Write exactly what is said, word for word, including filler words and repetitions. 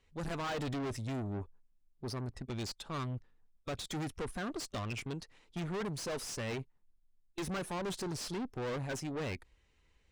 "What have I to do with you?" was on the tip of his tongue, but to his profound astonishment he heard himself say, "Is my father still asleep, or has he waked?"